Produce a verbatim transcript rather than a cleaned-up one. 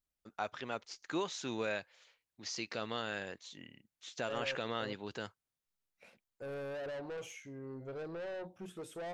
après ma petite course ou, euh, ou c'est comment euh, tu tu t'arranges comment au Euh, niveau temps? euh, alors moi, je suis vraiment plus le soir.